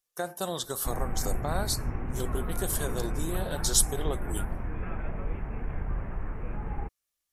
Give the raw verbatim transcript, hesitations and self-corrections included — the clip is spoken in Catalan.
Canten els gafarrons de pas i el primer cafè del dia ens espera a la cuina.